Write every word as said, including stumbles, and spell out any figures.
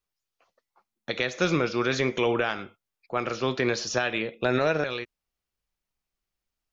Aquestes mesures inclouran, quan resulti necessari, la no realització